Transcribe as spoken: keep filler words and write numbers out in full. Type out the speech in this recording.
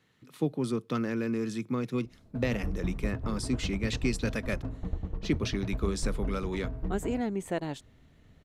Fokozottan ellenőrzik majd, hogy berendelik-e a szükséges készleteket. Sipos Ildikó összefoglalója. Az élelmiszerást